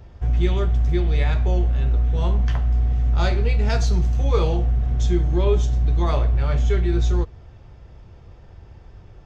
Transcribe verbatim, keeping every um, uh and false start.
peeler to peel the apple and the plum. Uh, you need to have some foil to roast the garlic. Now I showed you this earlier.